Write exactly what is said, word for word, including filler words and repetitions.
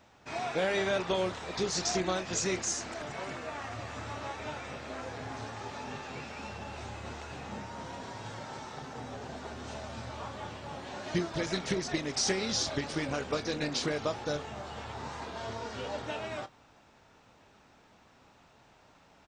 Very well bowled. two sixty-one for six. Few pleasantries being exchanged between Harbhajan and Shoaib Akhtar.